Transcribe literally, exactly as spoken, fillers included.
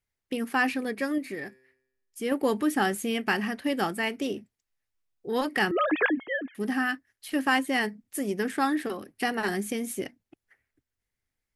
并发生了争执，结果不小心把他推倒在地。我赶扶他，却发现自己的双手沾满了鲜血。